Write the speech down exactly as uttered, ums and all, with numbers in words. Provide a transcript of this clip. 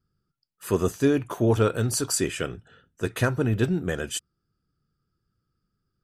For the third quarter in succession, the company didn't manage